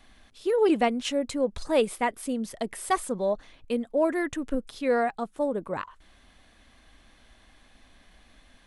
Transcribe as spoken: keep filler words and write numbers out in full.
Here we venture to a place that seems accessible in order to procure a photograph.